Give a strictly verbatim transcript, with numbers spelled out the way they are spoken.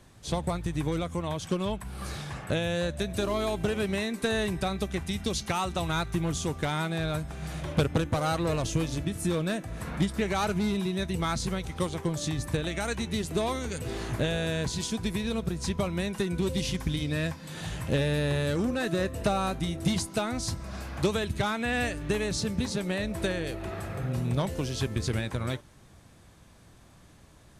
So quanti di voi la conoscono. Eh, tenterò brevemente, intanto che Tito scalda un attimo il suo cane per prepararlo alla sua esibizione, di spiegarvi in linea di massima in che cosa consiste. Le gare di This Dog eh, si suddividono principalmente in due discipline. Eh, una è detta di distance, dove il cane deve semplicemente, non così semplicemente, non è